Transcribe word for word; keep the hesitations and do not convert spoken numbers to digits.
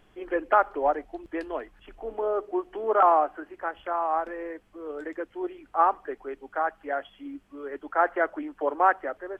inventat oarecum de noi. Și cum cultura, să zic așa, are legături ample cu educația și educația cu informația, trebuie